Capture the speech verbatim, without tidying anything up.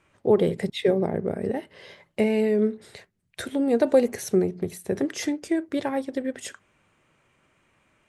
Oraya kaçıyorlar böyle. Emm, Tulum ya da Bali kısmına gitmek istedim. Çünkü bir ay ya da bir buçuk